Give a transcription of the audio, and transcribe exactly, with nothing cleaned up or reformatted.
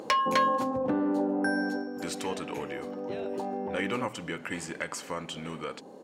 Distorted audio. Now you don't have to be a crazy X fan to know that